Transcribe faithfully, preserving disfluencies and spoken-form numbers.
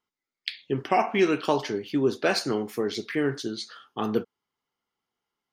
In popular culture, he was best known for his appearances on "The